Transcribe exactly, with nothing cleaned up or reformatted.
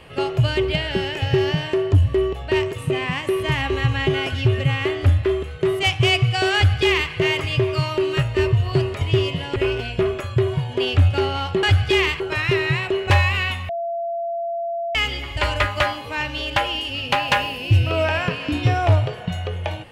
Kok bodoh